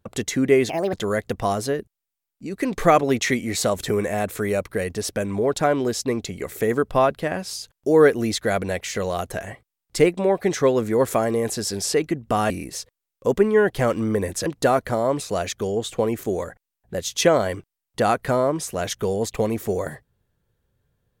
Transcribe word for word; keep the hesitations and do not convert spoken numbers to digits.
up to two days early with direct deposit, you can probably treat yourself to an ad-free upgrade to spend more time listening to your favorite podcasts, or at least grab an extra latte. Take more control of your finances and say goodbye. Open your account in minutes at chime.com slash goals twenty-four. That's chime.com slash goals twenty-four.